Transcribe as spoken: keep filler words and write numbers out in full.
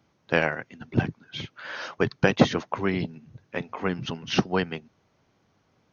there in the blackness, with patches of green and crimson swimming.